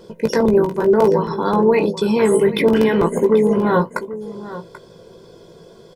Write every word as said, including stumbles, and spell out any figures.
Peter Myovano wahawe igihembo cy'umunyamakuru w'umwaka